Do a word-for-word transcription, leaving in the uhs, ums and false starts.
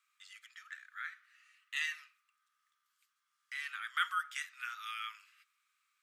You can do that, right? And and I remember getting a um